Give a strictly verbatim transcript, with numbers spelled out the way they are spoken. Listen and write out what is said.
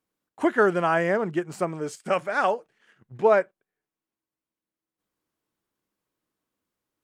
quicker than I am in getting some of this stuff out, but